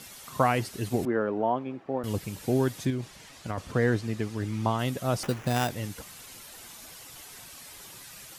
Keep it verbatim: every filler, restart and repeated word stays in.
Christ is what we are longing for and looking forward to, and our prayers need to remind us of that. And